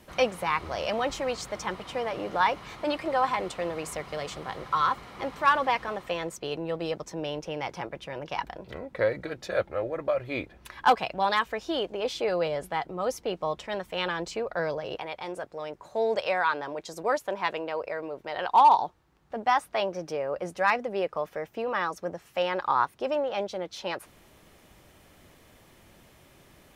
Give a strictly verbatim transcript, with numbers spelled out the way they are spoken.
Exactly. And once you reach the temperature that you'd like, then you can go ahead and turn the recirculation button off and throttle back on the fan speed, and you'll be able to maintain that temperature in the cabin. Okay, good tip. Now, what about heat? Okay, well now for heat, the issue is that most people turn the fan on too early, and it ends up blowing cold air on them, which is worse than having no air movement at all. The best thing to do is drive the vehicle for a few miles with the fan off, giving the engine a chance